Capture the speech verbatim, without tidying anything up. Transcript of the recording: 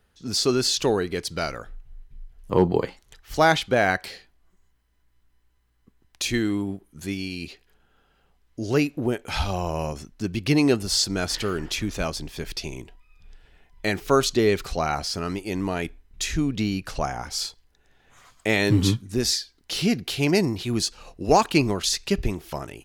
So this story gets better. Oh boy. Flashback to the late win- oh, the beginning of the semester in two thousand fifteen, and first day of class, and I'm in my two D class, and mm-hmm. this kid came in and he was walking or skipping funny.